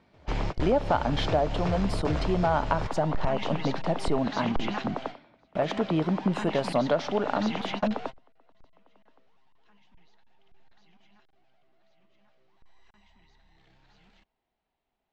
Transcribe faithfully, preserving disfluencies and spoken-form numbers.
Lehrveranstaltungen zum Thema Achtsamkeit und Meditation anbieten. Bei Studierenden für das Sonderschulamt an